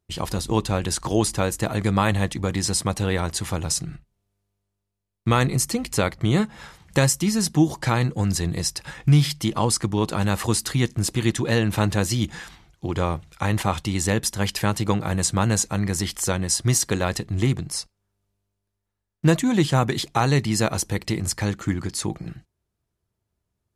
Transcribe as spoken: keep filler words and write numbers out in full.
mich auf das Urteil des Großteils der Allgemeinheit über dieses Material zu verlassen. Mein Instinkt sagt mir, dass dieses Buch kein Unsinn ist, nicht die Ausgeburt einer frustrierten spirituellen Fantasie oder einfach die Selbstrechtfertigung eines Mannes angesichts seines missgeleiteten Lebens. Natürlich habe ich alle diese Aspekte ins Kalkül gezogen.